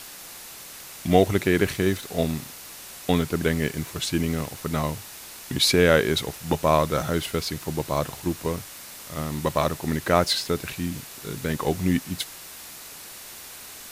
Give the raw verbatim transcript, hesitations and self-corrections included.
mogelijkheden geeft om onder te brengen in voorzieningen. Of het nou musea is of bepaalde huisvesting voor bepaalde groepen. Um, bepaalde communicatiestrategie. Daar ben ik ook nu iets